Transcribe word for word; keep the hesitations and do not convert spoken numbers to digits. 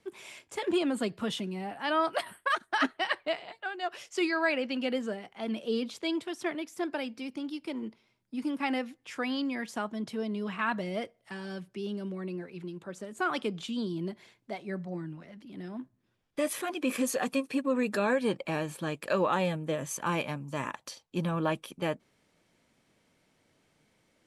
ten p m is like pushing it. I don't I don't know. So you're right. I think it is a an age thing to a certain extent, but I do think you can you can kind of train yourself into a new habit of being a morning or evening person. It's not like a gene that you're born with, you know? That's funny because I think people regard it as like, oh, I am this, I am that. You know, like that